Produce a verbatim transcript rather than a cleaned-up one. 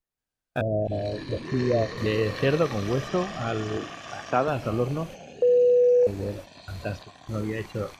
Uh, costillas de cerdo con hueso al, asadas al horno. Fantástico, no había hecho